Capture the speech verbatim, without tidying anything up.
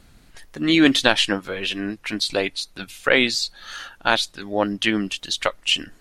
The New International Version translates the phrase as the one doomed to destruction.